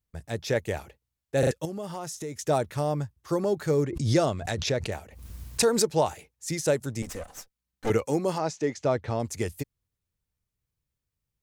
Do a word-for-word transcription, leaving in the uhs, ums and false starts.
at checkout. That's omaha steaks dot com, promo code YUM at checkout. Terms apply. See site for details. Go to omaha steaks dot com to get